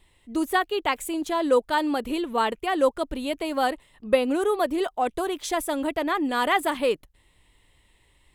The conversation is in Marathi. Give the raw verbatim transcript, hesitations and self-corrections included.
दुचाकी टॅक्सींच्या लोकांमधील वाढत्या लोकप्रियतेवर बेंगळुरूमधील ऑटो रिक्षा संघटना नाराज आहेत.